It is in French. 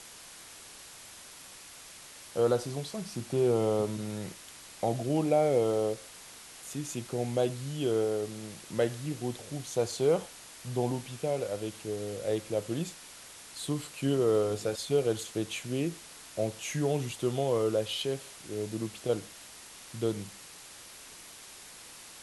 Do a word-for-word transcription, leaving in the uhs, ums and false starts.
Euh, la saison cinq c'était... euh, en gros, là, euh, tu sais, c'est quand Maggie, euh, Maggie retrouve sa sœur dans l'hôpital avec, euh, avec la police. Sauf que euh, sa sœur, elle se fait tuer en tuant justement euh, la chef euh, de l'hôpital, Dawn.